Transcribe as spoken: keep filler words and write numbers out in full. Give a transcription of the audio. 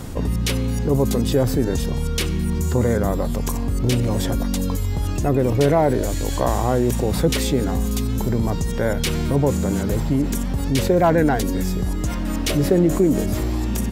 ロボットにしやすいでしょ。トレーラーだとか軍用車だとか。だけどフェラーリだとかああいうこうセクシーな車ってロボットにはでき見せられないんですよ。見せにくいんですよ。